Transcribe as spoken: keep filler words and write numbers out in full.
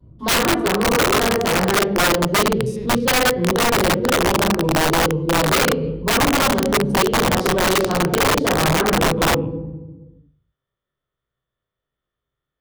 மற்ற சமூக ஊடக தளங்களைப் போலன்றி ட்விட்டர் முகவருக்கு இணைக்கப்பட்டுள்ளது. எனவே வருமானம் மற்றும் செய்தி பசுமையை நாம் தெரிவித்ததாக நடக்கும்.